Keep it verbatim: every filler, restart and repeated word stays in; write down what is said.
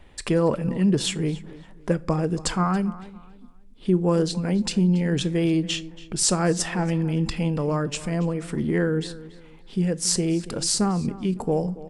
skill, and industry that by the time he was nineteen years of age, besides having maintained a large family for years, he had saved a sum equal